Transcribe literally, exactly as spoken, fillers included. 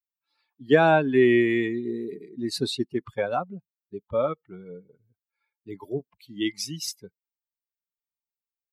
Il y a les, les sociétés préalables, les peuples, les groupes qui existent